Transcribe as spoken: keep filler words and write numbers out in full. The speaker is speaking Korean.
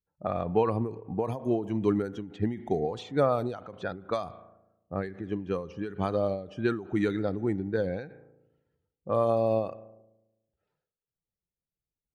아, 뭘 하면, 뭘 하고 좀 놀면 좀 재밌고 시간이 아깝지 않을까. 아, 이렇게 좀 저 주제를 받아, 주제를 놓고 이야기를 나누고 있는데, 아,